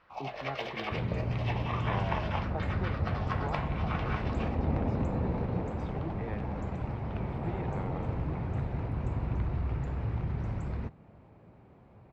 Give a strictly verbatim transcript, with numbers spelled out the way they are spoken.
ultima recommandation, euh, parce que parfois,